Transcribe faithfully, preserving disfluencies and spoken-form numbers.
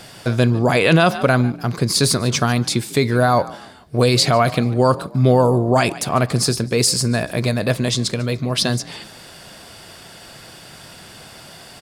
than write enough, but I'm I'm consistently trying to figure out ways how I can work more right on a consistent basis. And that, again, that definition is going to make more sense.